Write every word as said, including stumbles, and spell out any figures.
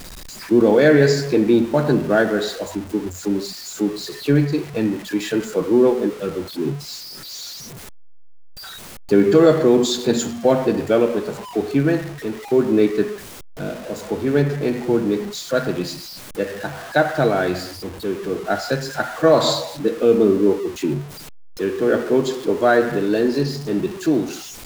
Rural areas can be important drivers of improving food security and nutrition for rural and urban communities. Territorial approach can support the development of a coherent and coordinated uh, of coherent and coordinated strategies that capitalize on territorial assets across the urban-rural continuum. Territorial approach provides the lenses and the tools